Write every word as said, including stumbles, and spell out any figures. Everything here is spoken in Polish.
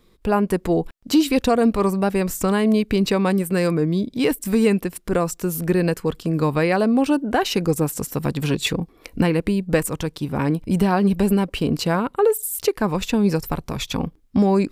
Plan typu dziś wieczorem porozmawiam z co najmniej pięcioma nieznajomymi jest wyjęty wprost z gry networkingowej, ale może da się go zastosować w życiu. Najlepiej bez oczekiwań, idealnie bez napięcia, ale z ciekawością i z otwartością. Mój